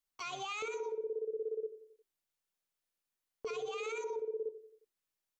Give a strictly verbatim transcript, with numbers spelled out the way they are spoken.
Sayang. Sayang.